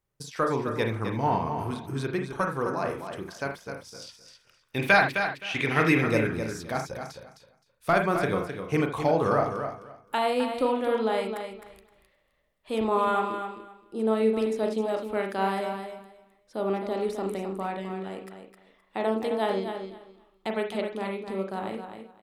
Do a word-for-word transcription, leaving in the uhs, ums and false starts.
struggled with getting her mom, who's, who's a big part of her life, to accept this. In fact, she can hardly even get her to discuss it. Five months ago, Hema called her up. I told her, like, hey, Mom, you know, you've been searching up for a guy, so I want to tell you something important. Like, I don't think I'll ever get married to a guy.